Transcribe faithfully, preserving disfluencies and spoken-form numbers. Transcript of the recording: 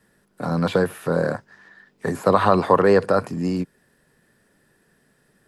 انا شايف آه، يعني الصراحة الحرية بتاعتي دي